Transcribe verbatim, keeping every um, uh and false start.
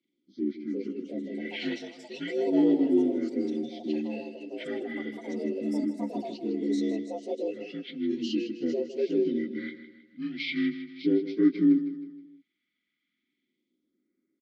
We'll see, so stay tuned.